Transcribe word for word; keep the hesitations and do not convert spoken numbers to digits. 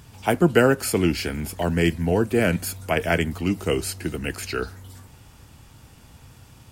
Hyperbaric solutions are made more dense by adding glucose to the mixture.